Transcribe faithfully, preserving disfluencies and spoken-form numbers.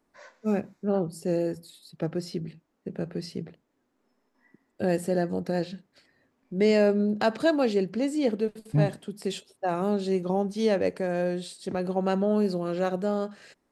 Ouais, non, c'est c'est pas possible. C'est pas possible. Ouais, c'est l'avantage. Mais euh, après, moi, j'ai le plaisir de Mm. faire toutes ces choses-là, hein. J'ai grandi avec, euh, chez ma grand-maman, ils ont un jardin.